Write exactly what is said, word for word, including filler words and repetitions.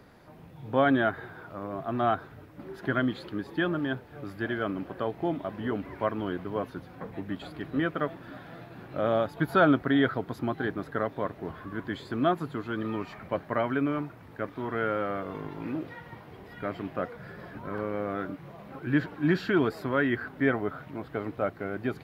Баня, она с керамическими стенами, с деревянным потолком, объем парной двадцать кубических метров. Специально приехал посмотреть на скоропарку две тысячи семнадцать, уже немножечко подправленную, которая, ну, скажем так, лишилась своих первых, ну, скажем так, детских